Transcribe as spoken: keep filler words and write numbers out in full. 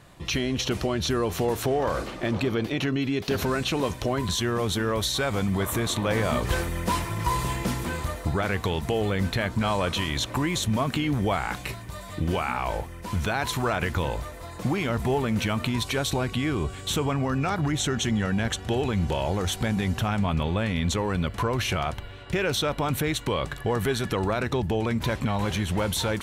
Change to zero point zero four four and give an intermediate differential of zero point zero zero seven with this layout. Radical Bowling Technologies Grease Monkey Whack. Wow, that's radical. We are bowling junkies just like you, so when we're not researching your next bowling ball or spending time on the lanes or in the pro shop, hit us up on Facebook or visit the Radical Bowling Technologies website